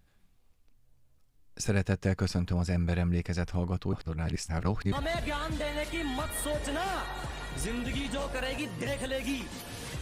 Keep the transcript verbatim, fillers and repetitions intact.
Szeretettel köszöntöm az Ember Emlékezet hallgatóit, Tornálisznál Rohni.